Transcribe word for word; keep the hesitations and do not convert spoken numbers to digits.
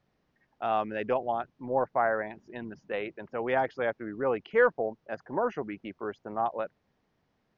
Um, and they don't want more fire ants in the state. And so we actually have to be really careful as commercial beekeepers to not let